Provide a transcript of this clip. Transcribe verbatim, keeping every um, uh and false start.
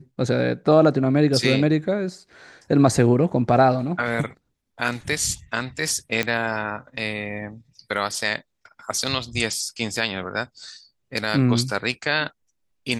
O sea, de toda Latinoamérica, Sí, Sudamérica es el más seguro comparado, ¿no? a ver, antes, antes era, eh, pero hace, hace unos diez quince años, ¿verdad? Era Mm, Costa Rica y